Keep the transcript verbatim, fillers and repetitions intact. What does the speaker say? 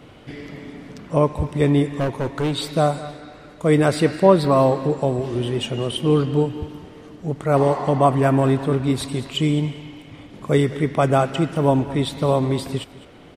okupljeni oko Krista, koji nas je pozvao u ovu uzvišenu službu, upravo obavljamo liturgijski čin koji pripada čitavom Kristovom mističnom